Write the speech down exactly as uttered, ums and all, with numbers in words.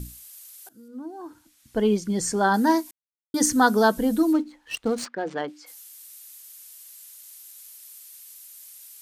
«Ну», — произнесла она, не смогла придумать, что сказать.